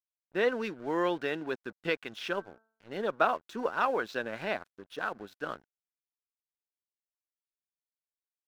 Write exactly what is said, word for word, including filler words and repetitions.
Then we whirled in with the pick and shovel, and in about two hours and a half, the job was done.